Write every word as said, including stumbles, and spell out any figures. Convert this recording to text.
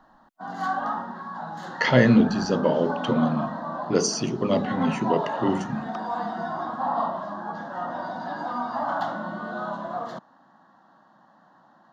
Keine dieser Behauptungen lässt sich unabhängig überprüfen.